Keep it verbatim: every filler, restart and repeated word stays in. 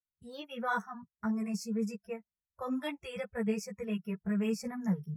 ഈ വിവാഹം അങ്ങനെ ശിവജിക്ക് കൊങ്കൺ തീരപ്രദേശത്തിലേക്ക് പ്രവേശനം നൽകി.